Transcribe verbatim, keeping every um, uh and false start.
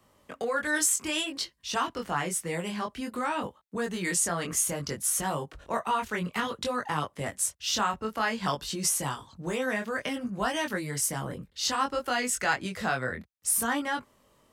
Order a stage? Shopify's there to help you grow. Whether you're selling scented soap or offering outdoor outfits, Shopify helps you sell. Wherever and whatever you're selling, Shopify's got you covered. Sign up